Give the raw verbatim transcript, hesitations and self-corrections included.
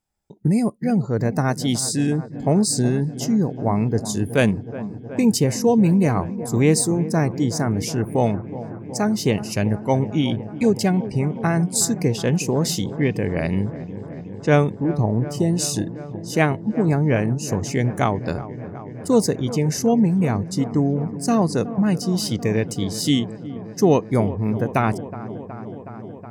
没有任何的大祭司同时具有王的职分，并且说明了主耶稣在地上的侍奉，彰显神的公义，又将平安赐给神所喜悦的人，正如同天使向牧羊人所宣告的。作者已经说明了基督照着麦基洗德的体系做永恒的大祭司。